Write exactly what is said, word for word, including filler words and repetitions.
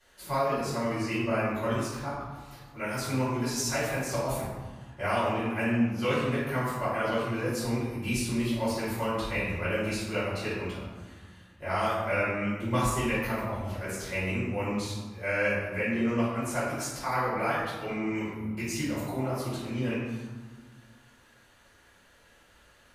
Fall, das haben wir gesehen beim Collins Cup, und dann hast du nur noch ein gewisses Zeitfenster offen. Ja, und in einem solchen Wettkampf, bei einer solchen Besetzung, gehst du nicht aus dem vollen Training, weil dann gehst du garantiert unter. Ja, ähm, du machst den Wettkampf auch nicht als Training, und äh, wenn dir nur noch Anzahl x Tage bleibt, um gezielt auf Kona zu trainieren,